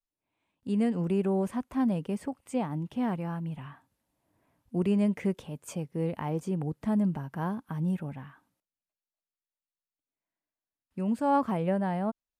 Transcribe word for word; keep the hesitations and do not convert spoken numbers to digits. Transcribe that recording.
이는 우리로 사탄에게 속지 않게 하려 함이라. 우리는 그 계책을 알지 못하는 바가 아니로라. 용서와 관련하여